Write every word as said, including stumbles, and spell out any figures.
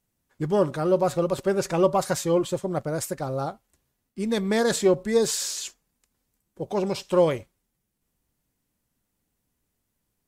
Λοιπόν, καλό Πάσχα, καλό Πάσχα, παιδες, καλό Πάσχα σε όλους. Εύχομαι να περάσετε καλά. Είναι μέρες οι οποίες ο κόσμος τρώει.